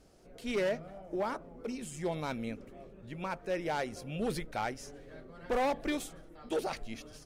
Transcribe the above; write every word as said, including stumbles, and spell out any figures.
que é o aprisionamento de materiais musicais próprios dos artistas.